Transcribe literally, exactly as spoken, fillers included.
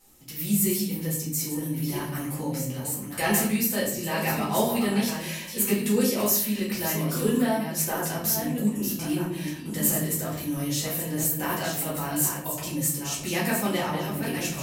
wie sich Investitionen wieder ankurbeln lassen. Ganz so düster ist die Lage aber auch wieder nicht. Es gibt durchaus viele kleine Gründer, Startups mit guten Ideen und deshalb ist auch die neue Chefin des Startup-Verbands optimistisch. Bianca von der Au haben wir gesprochen.